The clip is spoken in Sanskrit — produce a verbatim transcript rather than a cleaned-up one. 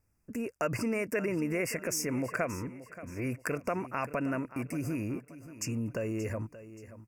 इति अभिनेतरि निर्देशकस्य मुखं विकृतम् आपन्नम् इति हि चिन्तयेऽहम्।